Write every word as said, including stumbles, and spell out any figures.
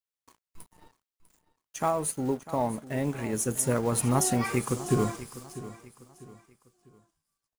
Charles looked on, angry as if there was nothing he could do.